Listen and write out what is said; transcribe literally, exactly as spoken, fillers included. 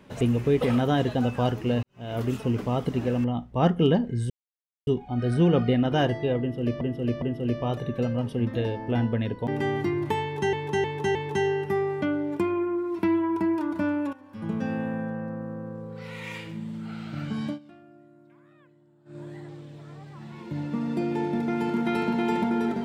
இங்கே போயிட்டு என்ன தான் இருக்குது அந்த பார்க்கில் அப்படின்னு சொல்லி பார்த்துட்டு கிளம்பலாம். பார்க்கில் ஜூ அந்த ஜூவில் அப்படி என்ன தான் இருக்குது அப்படின்னு சொல்லி இப்படின்னு சொல்லி இப்படின்னு சொல்லி பார்த்துட்டு கிளம்பலான்னு சொல்லிட்டு பிளான் பண்ணியிருக்கோம்.